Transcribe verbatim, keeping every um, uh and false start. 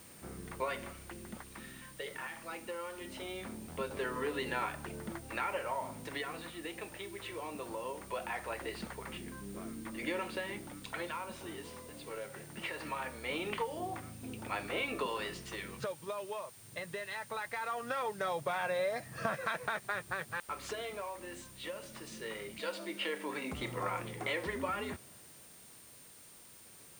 Like, they act like they're on your team, but they're really not. Not at all. To be honest with you, they compete with you on the low, but act like they support you. You get what I'm saying? I mean, honestly, it's, it's whatever. Because my main goal, my main goal is to... So blow up, and then act like I don't know nobody. I'm saying all this just to say, just be careful who you keep around you. Everybody...